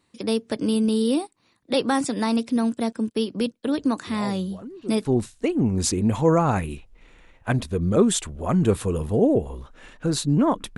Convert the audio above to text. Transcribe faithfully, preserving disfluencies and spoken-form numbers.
ក្តីពិតនានាដែលបានសម្ដែងនៅក្នុងព្រះគម្ពីរប៊ីតរួចមកហើយ Wonderful things in Horai, and the most wonderful of all has not